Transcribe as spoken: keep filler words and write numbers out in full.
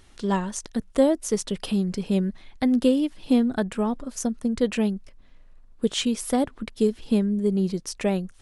At last a third sister came to him and gave him a drop of something to drink, which she said would give him the needed strength.